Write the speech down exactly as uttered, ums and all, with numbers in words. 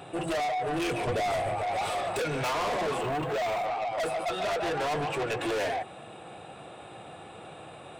उर्जा उहे खुदा ते नाम हजूर दा अल्लाह दे नाम विचों निकलिया है।